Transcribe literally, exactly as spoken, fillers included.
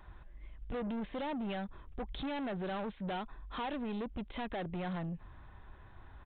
ਪ੍ਰੋਡਿਊਸਰਾਂ ਦੀਆਂ ਭੁੱਖੀਆਂ ਨਜ਼ਰਾਂ ਉਸ ਦਾ ਹਰ ਵੇਲੇ ਪਿੱਛਾ ਕਰਦੀਆਂ ਹਨ।